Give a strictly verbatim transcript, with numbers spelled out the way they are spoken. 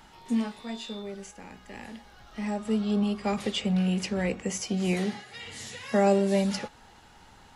I'm not quite sure where to start, Dad. I have the unique opportunity to write this to you, rather than to